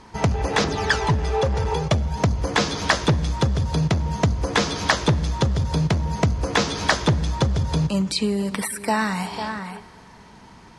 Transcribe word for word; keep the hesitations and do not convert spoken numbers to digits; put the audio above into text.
Into the sky.